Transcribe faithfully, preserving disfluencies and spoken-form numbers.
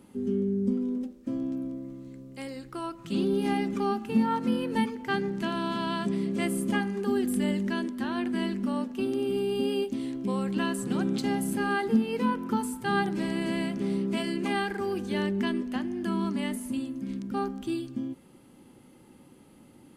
El coqui, el coqui a mí me encanta, es tan dulce el cantar del coqui. Por las noches salir a acostarme, él me arrulla cantándome así, coqui.